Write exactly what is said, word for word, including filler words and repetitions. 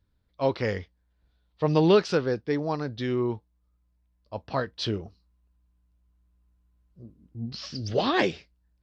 okay, from the looks of it, they want to do a part two. Why?